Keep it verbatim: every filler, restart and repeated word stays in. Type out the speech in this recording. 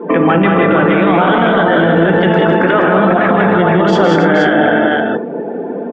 மன்னிப்பு அதிகம்